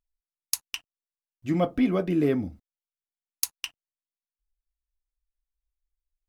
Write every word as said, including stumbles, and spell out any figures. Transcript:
Jumapil wadhi lemo.